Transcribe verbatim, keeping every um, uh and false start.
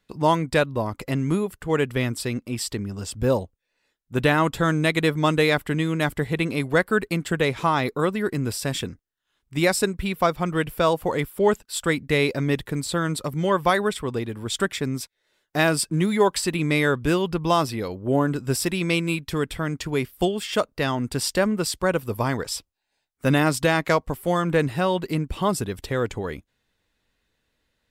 long deadlock and move toward advancing a stimulus bill. The Dow turned negative Monday afternoon after hitting a record intraday high earlier in the session. The S and P five hundred fell for a fourth straight day amid concerns of more virus-related restrictions, as New York City Mayor Bill de Blasio warned the city may need to return to a full shutdown to stem the spread of the virus. The Nasdaq outperformed and held in positive territory.